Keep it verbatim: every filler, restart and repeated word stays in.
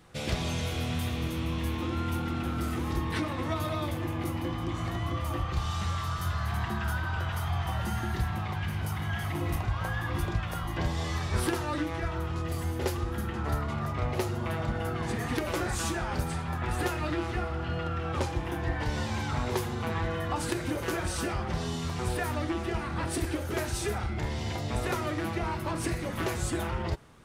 I'll take your best shot.